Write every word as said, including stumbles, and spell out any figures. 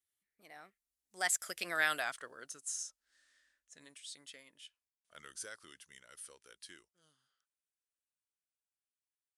you know, less clicking around afterwards. It's it's an interesting change. I know exactly what you mean. I've felt that too.